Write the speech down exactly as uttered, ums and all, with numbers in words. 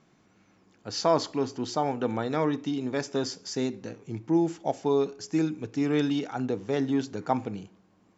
A source close to some of the minority investors said the improved offer still materially undervalues the company